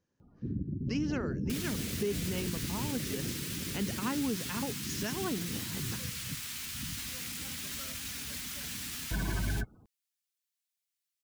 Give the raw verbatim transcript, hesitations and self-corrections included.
These are these are big name apologists, and I was outselling them.